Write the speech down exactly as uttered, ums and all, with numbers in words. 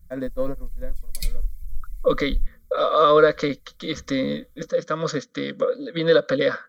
de todos los responsabilidades por Manuel Oro. Ok, ahora que, que este, estamos, este, viene la pelea.